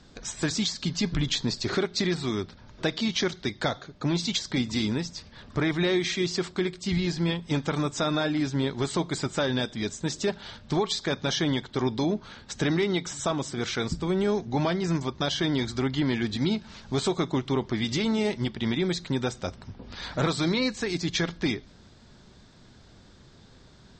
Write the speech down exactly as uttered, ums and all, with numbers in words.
Социалистический тип личности характеризует такие черты, как коммунистическая идейность, проявляющаяся в коллективизме, интернационализме, высокой социальной ответственности, творческое отношение к труду, стремление к самосовершенствованию, гуманизм в отношениях с другими людьми, высокая культура поведения, непримиримость к недостаткам. Разумеется, эти черты